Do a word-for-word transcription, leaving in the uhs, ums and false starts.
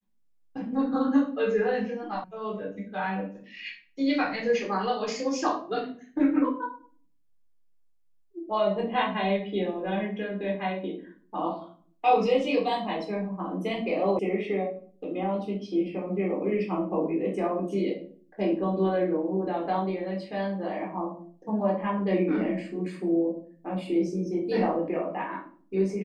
我觉得你真的蛮逗的，挺可爱的。第一反应就是完了，我手少了。哇，这太 happy 了！我当时真的最 happy。好，哎，我觉得这个办法确实很好。你今天给了我，其实是怎么样去提升这种日常口语的交际，可以更多的融入到当地人的圈子，然后通过他们的语嗯，言输出，然后学习一些地对，道的表达。